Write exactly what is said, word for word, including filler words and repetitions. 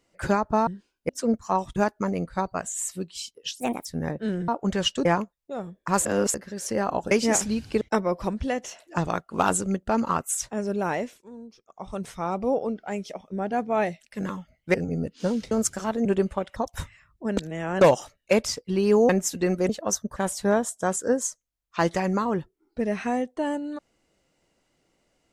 Körper Ergänzung braucht, hört man den Körper. Es ist wirklich sensationell. Mhm. Unterstützt, ja. ja. Hast du das, kriegst du ja auch. Welches ja. Lied geht? Aber komplett. Aber quasi mit beim Arzt. Also live und auch in Farbe und eigentlich auch immer dabei. Genau. Irgendwie mit, ne? Wir uns gerade nur den Podcast. Und ja. Doch. Ed Leo, wenn du den wenig aus dem Cast hörst, das ist Halt dein Maul. Bitte halt dein Maul.